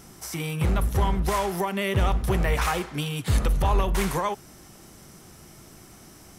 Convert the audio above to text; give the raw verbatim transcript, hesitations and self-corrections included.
Seeing in the front row, run it up when they hype me. The following grow.